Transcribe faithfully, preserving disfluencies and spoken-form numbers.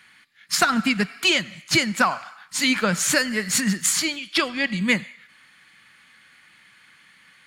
上帝的殿建造是一个是新旧约里面